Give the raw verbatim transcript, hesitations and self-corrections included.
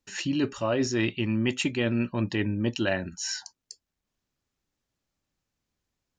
viele Preise in Michigan und den Midlands.